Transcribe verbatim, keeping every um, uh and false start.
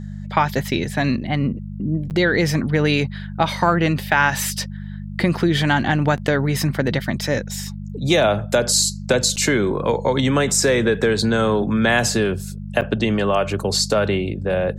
hypotheses, and, and there isn't really a hard and fast conclusion on, on what the reason for the difference is. Yeah, that's that's true. Or, or you might say that there's no massive epidemiological study that